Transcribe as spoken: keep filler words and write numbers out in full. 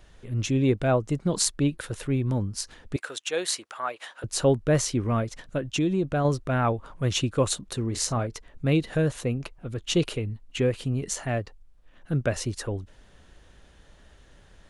and Julia Bell did not speak for three months because Josie Pye had told Bessie Wright that Julia Bell's bow when she got up to recite made her think of a chicken jerking its head, and Bessie told